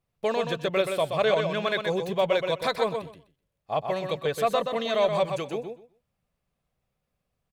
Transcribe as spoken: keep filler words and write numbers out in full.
ଆପଣ ଯେତେବେଳେ ସଭାରେ ଅନ୍ୟମାନେ କହୁଥିବା ବେଳେ କଥା କହନ୍ତି, ଆପଣଙ୍କ ପେସାଦାରପଣିଆର ଅଭାବ ଯୋଗୁଁ